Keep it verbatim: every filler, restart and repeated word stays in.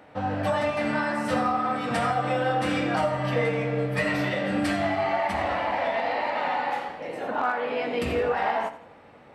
It's a party in the U S